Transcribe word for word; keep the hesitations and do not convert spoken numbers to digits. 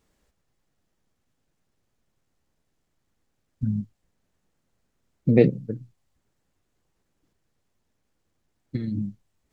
हम्म, बिल्कुल। हम्म